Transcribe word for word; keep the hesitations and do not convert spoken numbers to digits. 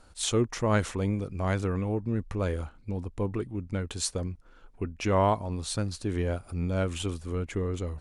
so trifling that neither an ordinary player nor the public would notice them, would jar on the sensitive ear and nerves of the virtuoso.